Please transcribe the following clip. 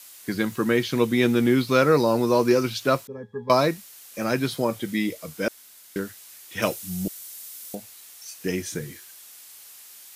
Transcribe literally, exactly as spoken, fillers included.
because information will be in the newsletter along with all the other stuff that I provide. And I just want to be a better leader to help more stay safe.